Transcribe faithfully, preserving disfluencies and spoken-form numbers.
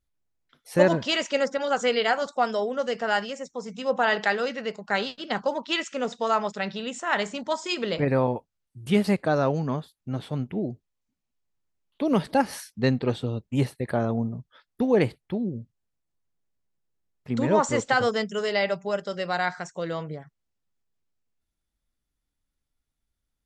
¿Cómo Ser quieres que no estemos acelerados cuando uno de cada diez es positivo para el alcaloide de cocaína? ¿Cómo quieres que nos podamos tranquilizar? Es imposible. Pero diez de cada uno no son tú. Tú no estás dentro de esos diez de cada uno. Tú eres tú. Tú no Primero, has estado preocupa. dentro del aeropuerto de Barajas, Colombia.